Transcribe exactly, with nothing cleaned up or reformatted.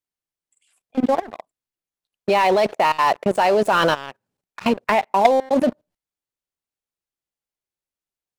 enjoyable. Yeah, I like that because I was on a, I, I all the